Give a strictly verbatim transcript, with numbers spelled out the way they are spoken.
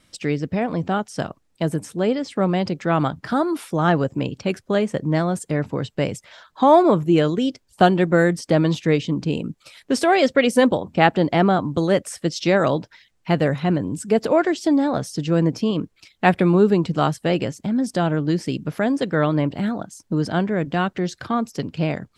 Industries apparently thought so, as its latest romantic drama, Come Fly With Me, takes place at Nellis Air Force Base, home of the elite Thunderbirds demonstration team. The story is pretty simple. Captain Emma Blitz Fitzgerald, Heather Hemmons, gets orders to Nellis to join the team. After moving to Las Vegas, Emma's daughter Lucy befriends a girl named Alice, who is under a doctor's constant care.